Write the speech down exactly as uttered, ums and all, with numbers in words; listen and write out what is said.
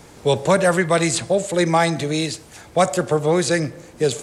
will put everybody's, hopefully, mind to ease. What they're proposing is